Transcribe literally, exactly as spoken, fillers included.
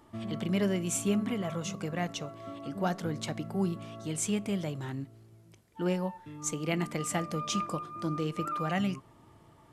El primero de diciembre el arroyo Quebracho, el cuatro el Chapicuy y el siete el Daymán. Luego seguirán hasta el Salto Chico, donde efectuarán el